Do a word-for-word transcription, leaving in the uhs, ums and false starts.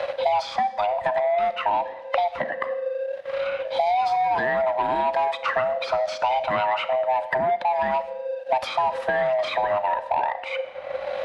He's something of a natural epic. He's the man of all those tropes and stage embellishment we've come to life with so fair in the surrounding forms.